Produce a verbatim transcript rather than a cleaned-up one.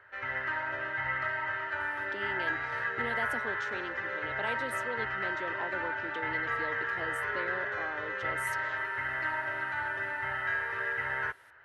And, you know, that's a whole training component. But I just really commend you on all the work you're doing in the field, because there are just